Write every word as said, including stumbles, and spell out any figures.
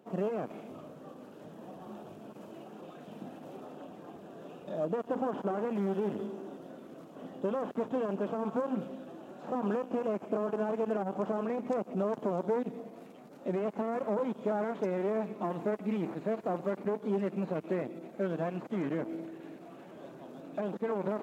Tre. Dette forslaget lyder: Det norske studentersamfunn samlet til ekstraordinær generalforsamling trettende oktober vedtar å ikke arrangere anført grisefest anført slutt i nitten sytti. Undertegnet styre. Ønsker noen fra